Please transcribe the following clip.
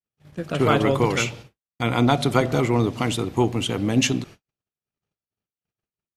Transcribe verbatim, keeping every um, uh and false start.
I think to have recourse. And, and that's, in fact, that was one of the points that the Pope himself mentioned.